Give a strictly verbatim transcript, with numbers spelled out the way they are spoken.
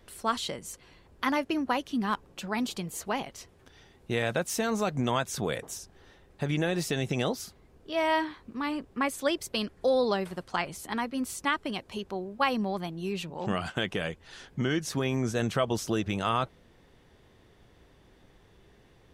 flushes, and I've been waking up drenched in sweat. Yeah, that sounds like night sweats. Have you noticed anything else? Yeah, my, my sleep's been all over the place, and I've been snapping at people way more than usual. Right, okay. Mood swings and trouble sleeping are